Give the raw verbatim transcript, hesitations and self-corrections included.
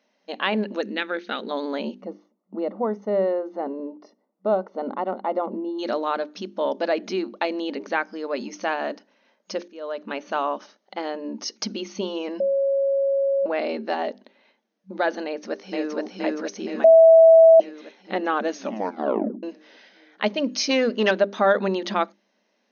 I would never felt lonely because we had horses and books, and I don't I don't need a lot of people, but I do I need exactly what you said, to feel like myself and to be seen in a way that resonates with who, with who I perceive myself and not as someone. I think too, you know, the part when you talk